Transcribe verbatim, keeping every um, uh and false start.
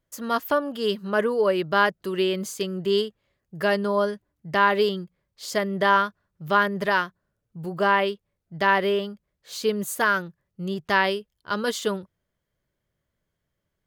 ꯃꯐꯝꯒꯤ ꯃꯔꯨꯑꯣꯏꯕ ꯇꯨꯔꯦꯟꯁꯤꯡꯗꯤ ꯒꯅꯣꯜ, ꯗꯥꯔꯤꯡ, ꯁꯟꯗꯥ, ꯕꯥꯟꯗ꯭ꯔꯥ, ꯕꯨꯒꯥꯏ, ꯗꯥꯔꯦꯡ, ꯁꯤꯝꯁꯥꯡ, ꯅꯤꯇꯥꯏ ꯑꯃꯁꯨꯡ